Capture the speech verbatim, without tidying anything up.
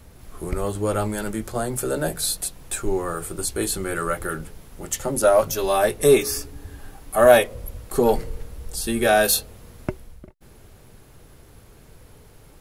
Who knows what I'm going to be playing for the next tour for the Space Invader record, which comes out July eighth. Alright, cool. See you guys.